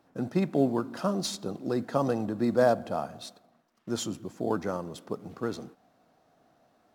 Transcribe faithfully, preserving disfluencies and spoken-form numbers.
And people were constantly coming to be baptized. This was before John was put in prison.